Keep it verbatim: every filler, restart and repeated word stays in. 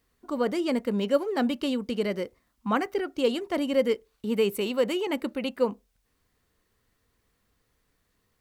க்குவது எனக்கு மிகவும் நம்பிக்கையூட்டுகிறது, மன திருப்தியையும் தருகிறது. இதை செய்வது எனக்கு பிடிக்கும்.